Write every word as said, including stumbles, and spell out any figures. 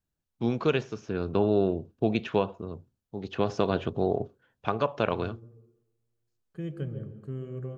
뭉클했었어요. 너무 보기 좋았어. 보기 좋았어가지고 반갑더라고요. 그니까요. 그런